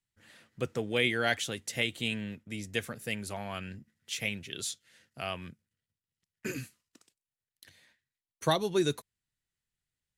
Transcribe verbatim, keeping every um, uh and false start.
but the way you're actually taking these different things on changes. Um, probably the